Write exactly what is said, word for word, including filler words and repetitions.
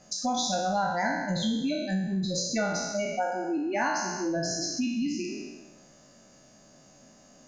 L'escorça de l'arrel és útil en congestions hepatobiliars i colecistitis i